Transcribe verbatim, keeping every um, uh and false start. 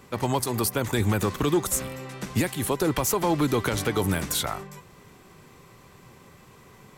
za pomocą dostępnych metod produkcji. Jaki fotel pasowałby do każdego wnętrza?